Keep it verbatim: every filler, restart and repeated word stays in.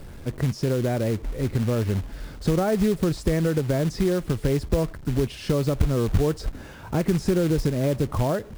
consider that a, a conversion. So what I do for standard events here for Facebook, which shows up in the reports, I consider this an add to cart.